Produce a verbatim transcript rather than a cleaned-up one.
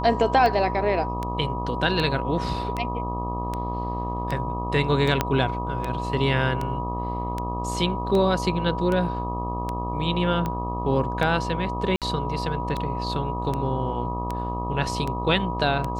En total de la carrera. En total de la carrera. Uf. Eh, tengo que calcular. A ver, serían cinco asignaturas mínimas por cada semestre y son diez semestres. Son como unas cincuenta,